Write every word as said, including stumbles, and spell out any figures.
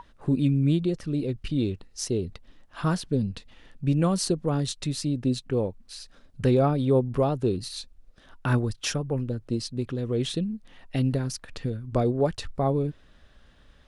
who immediately appeared, said, "Husband, be not surprised to see these dogs. They are your brothers." I was troubled at this declaration and asked her by what power